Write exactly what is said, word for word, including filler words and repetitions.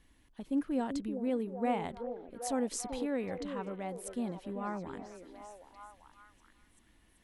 I think we ought to be really red. It's sort of superior to have a red skin if you are one.